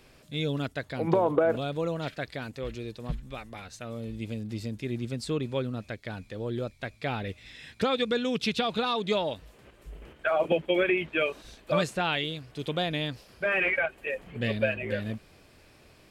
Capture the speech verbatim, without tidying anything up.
Io un attaccante, un bomber. Volevo un attaccante oggi, ho detto ma basta di sentire i difensori, voglio un attaccante, voglio attaccare. Claudio Bellucci, ciao Claudio. Ciao, buon pomeriggio. Come stai? Tutto bene? Bene, grazie. Tutto bene, bene, bene. Grazie.